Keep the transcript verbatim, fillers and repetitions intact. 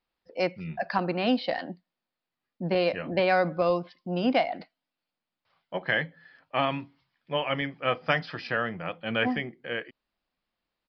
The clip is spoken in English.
it's mm. a combination. They yeah. they are both needed. Okay. Um, well, I mean, uh, thanks for sharing that. And I yeah. think uh,